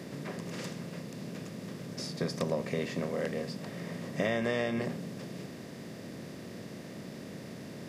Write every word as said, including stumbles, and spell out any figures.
It's just the location of where it is. And then